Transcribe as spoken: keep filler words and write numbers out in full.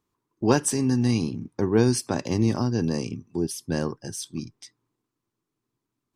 What's in the name? A rose by any other name would smell as sweet.